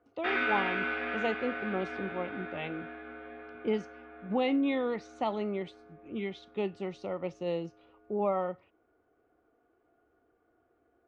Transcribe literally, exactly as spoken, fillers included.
Third one is, I think, the most important thing is when you're selling your your goods or services, or